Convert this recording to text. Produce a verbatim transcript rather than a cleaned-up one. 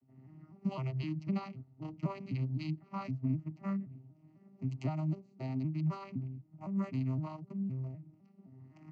Wanna be tonight, we'll join the elite high school fraternity. These gentlemen standing behind me, I'm ready to welcome you in.